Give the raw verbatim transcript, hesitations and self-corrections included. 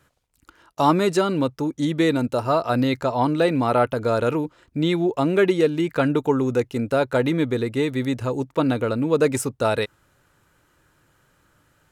Amazon ಮತ್ತು ಈಬೇನಂತಹ ಅನೇಕ online ಮಾರಾಟಗಾರರು ನೀವು ಅಂಗಡಿಯಲ್ಲಿ ಕಂಡುಕೊಳ್ಳುವುದಕ್ಕಿಂತ ಕಡಿಮೆ ಬೆಲೆಗೆ ವಿವಿಧ ಉತ್ಪನ್ನಗಳನ್ನು ಒದಗಿಸುತ್ತಾರೆ.